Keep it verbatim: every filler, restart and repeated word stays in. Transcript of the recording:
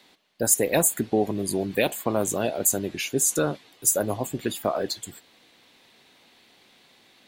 Dass der erstgeborene Sohn wertvoller sei als seine Geschwister, ist eine hoffentlich veraltete Vorstellung.